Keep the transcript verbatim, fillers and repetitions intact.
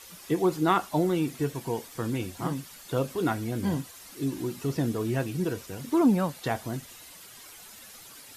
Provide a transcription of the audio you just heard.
It was not only difficult for me. 응. 어? 저뿐 아니었네요. 응. 조쌤도 이해하기 힘들었어요. 그럼요. Jacqueline.